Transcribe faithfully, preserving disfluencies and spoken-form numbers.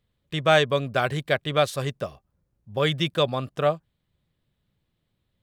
ଇବା ଏବଂ ଦାଢ଼ି କାଟିବା ସହିତ ବୈଦିକ ମନ୍ତ୍ର